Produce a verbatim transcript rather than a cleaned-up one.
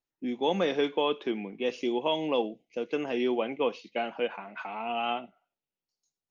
如果未去過屯門嘅兆康路，就真係要搵個時間去行下啦。